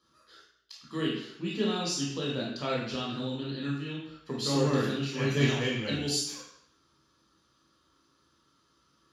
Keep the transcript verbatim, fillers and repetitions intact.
Great. We can honestly play that entire John Hilleman interview from Don't start worry. to finish right now, and we'll. St-